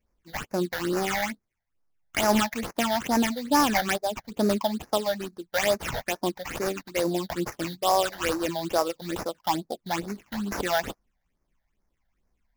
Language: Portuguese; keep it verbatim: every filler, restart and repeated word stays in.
também é, é uma questão a se analisar, né? Mas acho que também, como tu falou ali do Brexit que aconteceu, que daí um monte de gente foi embora, e aí a mão de obra começou a ficar um pouco mais difícil, eu acho